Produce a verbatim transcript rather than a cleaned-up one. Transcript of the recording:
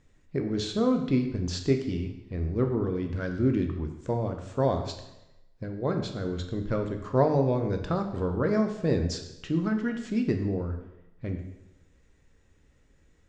It was so deep and sticky, and liberally diluted with thawed frost, that once I was compelled to crawl along the top of a rail fence two hundred feet and more, and